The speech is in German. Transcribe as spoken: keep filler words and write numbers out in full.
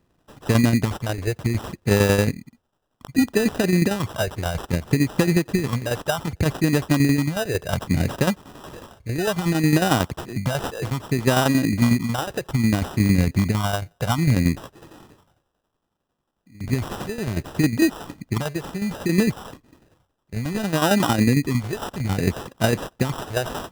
sondern dass man wirklich äh, Geld verdienen darf als Meister. Finde ich völlig okay. Und als darf es passieren, dass man Millionär wird als Meister. Nur wenn man merkt, dass sozusagen die Marketingmaschine, die da dranhängt, gestört, für dich, aber das hilft für nichts. Mehr Raum einnimmt und wichtiger ist, als das, was